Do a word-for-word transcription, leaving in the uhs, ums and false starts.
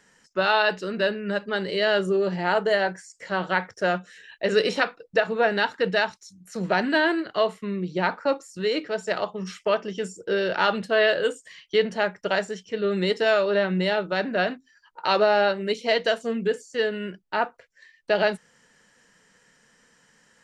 Bad und dann hat man eher so Herbergscharakter. Also ich habe darüber nachgedacht, zu wandern auf dem Jakobsweg, was ja auch ein sportliches äh, Abenteuer ist. Jeden Tag dreißig Kilometer oder mehr wandern. Aber mich hält das so ein bisschen ab, daran